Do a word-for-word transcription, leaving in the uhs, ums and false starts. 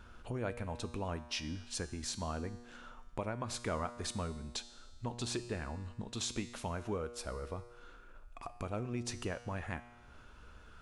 "Hoy, I cannot oblige you," said he, smiling, "but I must go at this moment, not to sit down, not to speak five words, however, but only to get my hat."